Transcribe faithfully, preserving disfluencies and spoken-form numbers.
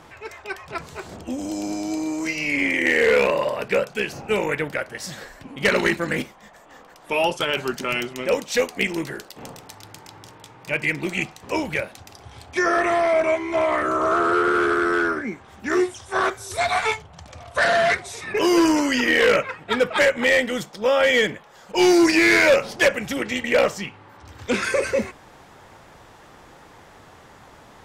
Ooh, yeah! I got this. No, I don't got this. You got away from me. False advertisement. Don't choke me, Luger. Goddamn Loogie. Oh, God. Get out of my ring! You fat son of a bitch! Ooh, yeah! And the fat man goes flying. Ooh, yeah! Step into a DiBiase.